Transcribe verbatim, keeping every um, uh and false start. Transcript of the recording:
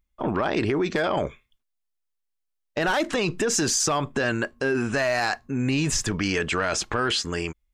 All right, here we go. And I think this is something that needs to be addressed personally.